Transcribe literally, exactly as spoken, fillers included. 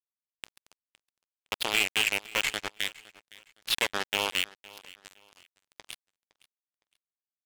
Discoverability.